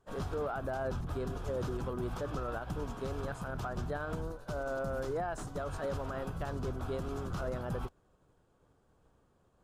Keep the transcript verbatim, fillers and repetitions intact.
itu ada game uh, di Evil Within. Menurut aku game yang sangat panjang, uh, ya sejauh saya memainkan game-game uh, yang ada di